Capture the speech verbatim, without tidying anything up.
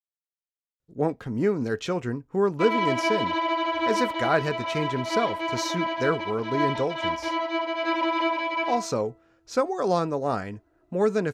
won't commune their children who are living in sin, as if God had to change himself to suit their worldly indulgence. Also, somewhere along the line, more than a